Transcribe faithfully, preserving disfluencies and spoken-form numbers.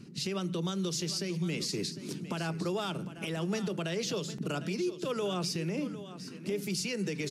llevan tomándose seis meses para aprobar el aumento para ellos, rapidito lo hacen, ¿eh? Qué eficiente que